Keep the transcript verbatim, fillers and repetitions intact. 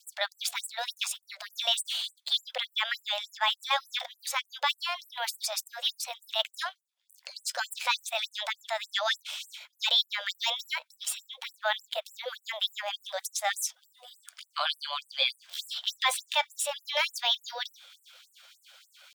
propuestas lógicas y puntuales que el programa del Baitlau nos acompañan nuestros estudios en directo. Los concejales del Ayuntamiento de Yaguay, Marina Mayueña y Sesenta Bones, que tienen un montón de llaves todos. Hola, Espacio que se menciona es veintiuno.